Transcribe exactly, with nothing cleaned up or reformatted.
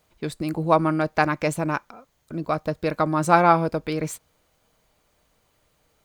just niin kuin huomannut, että tänä kesänä niin kuin ajattelin, että Pirkanmaan sairaanhoitopiirissä